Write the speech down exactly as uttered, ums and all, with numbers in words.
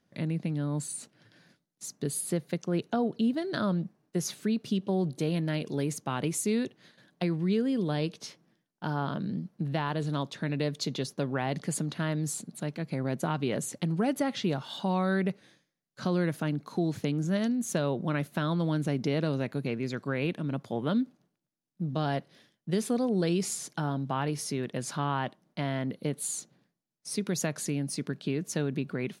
anything else specifically. Oh, even um, this Free People day and night lace bodysuit. I really liked um, that as an alternative to just the red, because sometimes it's like, okay, red's obvious. And red's actually a hard color to find cool things in. So when I found the ones I did, I was like, okay, these are great. I'm going to pull them. But this little lace um, bodysuit is hot and it's super sexy and super cute. So it would be great